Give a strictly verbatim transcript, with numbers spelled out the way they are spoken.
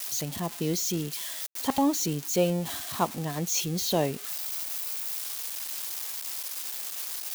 乘客表示，他當時正合眼淺睡。